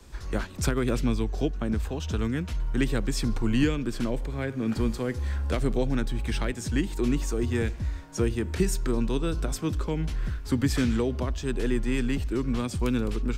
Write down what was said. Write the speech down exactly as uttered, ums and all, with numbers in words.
Ja, ich zeige euch erstmal so grob meine Vorstellungen. Will ich ja ein bisschen polieren, ein bisschen aufbereiten und so ein Zeug. Dafür braucht man natürlich gescheites Licht und nicht solche, solche Pissbirnen dort. Das wird kommen. So ein bisschen Low-Budget, L E D-Licht, irgendwas, Freunde, da wird mir